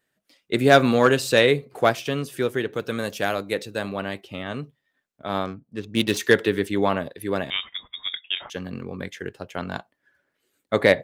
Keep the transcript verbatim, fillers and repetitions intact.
If you have more to say, questions, feel free to put them in the chat. I'll get to them when I can. Um, just be descriptive if you want to, if you want to ask a question, and we'll make sure to touch on that. Okay.